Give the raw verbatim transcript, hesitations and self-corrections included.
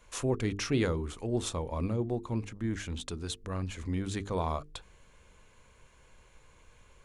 Forte trios also are noble contributions to this branch of musical art.